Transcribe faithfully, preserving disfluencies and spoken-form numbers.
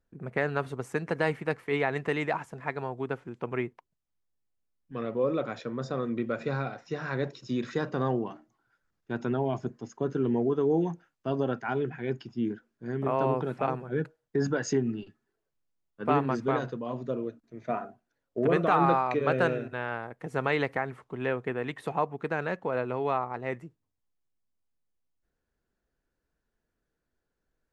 المكان نفسه. بس انت ده هيفيدك في ايه؟ يعني انت ليه دي احسن حاجة موجودة في التمريض؟ ما انا بقول لك عشان مثلا بيبقى فيها فيها حاجات كتير، فيها تنوع، فيها تنوع في التاسكات اللي موجودة جوه. تقدر اتعلم حاجات كتير، فاهم؟ انت اه، ممكن اتعلم فاهمك. حاجات تسبق سني، فدي فاهمك بالنسبة لي فاهمك. هتبقى افضل وتنفعني. طب انت وبرضه عندك عامة، آه، آه، كزمايلك يعني في الكلية وكده، ليك صحاب وكده هناك ولا اللي هو على الهادي؟